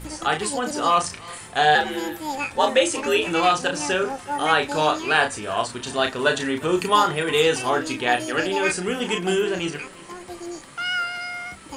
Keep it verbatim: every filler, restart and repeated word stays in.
I just want to ask, um, well, basically, in the last episode, I caught Latios, which is like a legendary Pokemon. Here it is, hard to get. He already knows some really good moves, and he's...